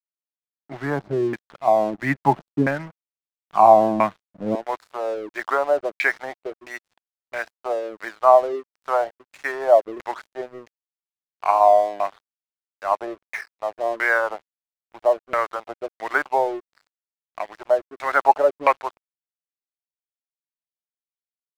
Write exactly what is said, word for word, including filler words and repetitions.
uvěřit a být pokřtěn. A moc děkujeme za všechny, kteří dnes vyznali své hříchy a byli pokřtěni. A já bych na závěr uzavřel tento čas modlitbou a můžeme ještě samozřejmě pokračovat po